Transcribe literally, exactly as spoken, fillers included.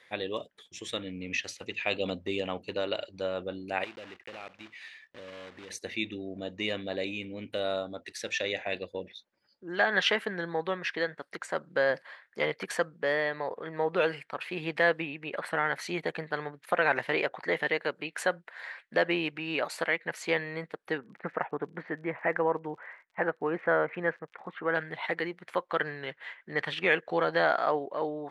على الوقت، خصوصًا إني مش هاستفيد حاجة ماديًا أو كده، لأ ده بل اللعيبة اللي بتلعب دي آآ بيستفيدوا ماديًا ملايين، وأنت ما بتكسبش أي حاجة خالص. لأ، أنا شايف إن الموضوع مش كده، أنت بتكسب يعني بتكسب مو الموضوع الترفيهي ده بي بيأثّر على نفسيتك، أنت لمّا بتتفرّج على فريقك وتلاقي فريقك بيكسب، ده بي بيأثّر عليك نفسيًا إن أنت بت بتفرح وتتبسط، دي حاجة برضه حاجة كويسة، في ناس ما بتاخدش بالها من الحاجة دي، بتفكّر إن إن تشجيع الكورة ده أو أو